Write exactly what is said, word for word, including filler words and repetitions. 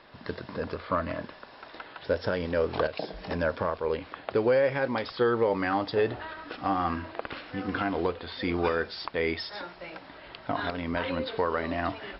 at the, at the front end. So that's how you know that that's in there properly. The way I had my servo mounted, um, you can kind of look to see where it's spaced. I don't have any measurements for it right now.